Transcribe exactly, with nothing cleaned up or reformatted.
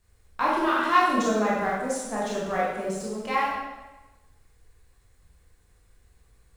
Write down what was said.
I cannot half enjoy my breakfast without your bright face to look at.